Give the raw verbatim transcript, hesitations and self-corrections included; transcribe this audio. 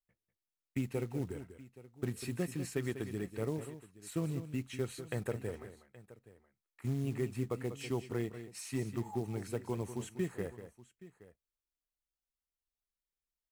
Питер Губер, председатель совета директоров Sony Pictures Entertainment. Книга Дипака Чопры «Семь духовных законов успеха»